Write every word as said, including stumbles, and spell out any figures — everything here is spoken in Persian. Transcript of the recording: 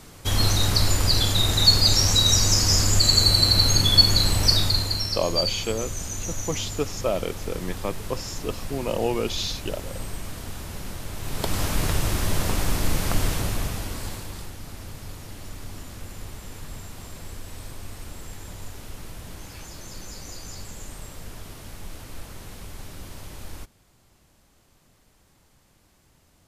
داداشت که پشت سرته میخواد استخونمو بشکنه.